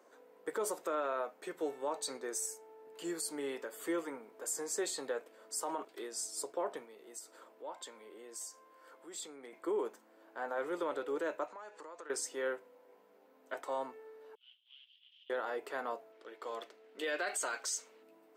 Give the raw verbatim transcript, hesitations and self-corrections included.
Because of the people watching this gives me the feeling, the sensation that someone is supporting me, is watching me, is wishing me good, and I really want to do that. But my brother is here at home. Here I cannot record. Yeah, that sucks.